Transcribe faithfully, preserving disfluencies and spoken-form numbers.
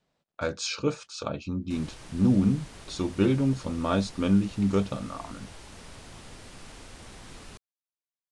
Als Schriftzeichen dient Nun zur Bildung von meist männlichen Götternamen.